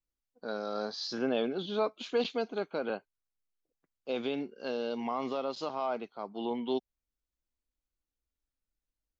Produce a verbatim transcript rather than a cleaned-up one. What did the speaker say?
Ee, sizin eviniz yüz altmış beş metrekare. Evin e, manzarası harika. Bulunduğu